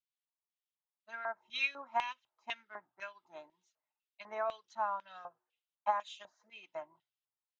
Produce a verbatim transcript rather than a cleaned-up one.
There are a few half-timbered buildings in the old town of Aschersleben.